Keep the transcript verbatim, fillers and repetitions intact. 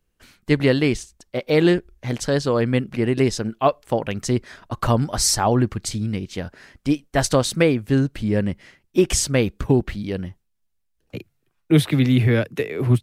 Det bliver læst af alle halvtreds-årige mænd, bliver det læst som en opfordring til at komme og savle på teenager. Det, der står smag ved pigerne, ikke smag på pigerne. Nu skal vi lige høre, husk,